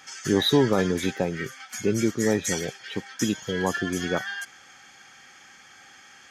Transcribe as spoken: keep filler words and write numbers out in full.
予想外の事態に電力会社もちょっぴり困惑気味だ